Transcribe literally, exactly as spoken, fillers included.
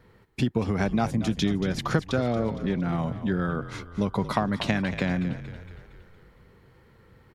people who had nothing to do with crypto, you know, your local car mechanic and